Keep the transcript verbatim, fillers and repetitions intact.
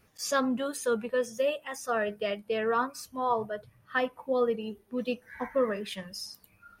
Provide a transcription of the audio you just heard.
Some do so because they assert that they run small but high-quality boutique operations.